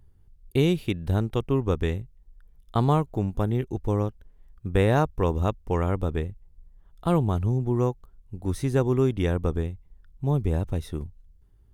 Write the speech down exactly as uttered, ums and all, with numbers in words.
এই সিদ্ধান্তটোৰ বাবে আমাৰ কোম্পানীৰ ওপৰত বেয়া প্ৰভাৱ পৰাৰ বাবে আৰু মানুহবোৰক গুচি যাবলৈ দিয়াৰ বাবে মই বেয়া পাইছোঁ।